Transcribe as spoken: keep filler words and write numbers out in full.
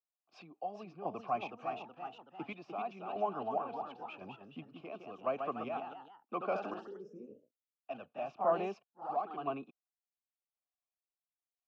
So you always know the price you pay. If you decide you no longer want a subscription, you can cancel it right from the app. No customer service needed. And the best part is, Rocket Money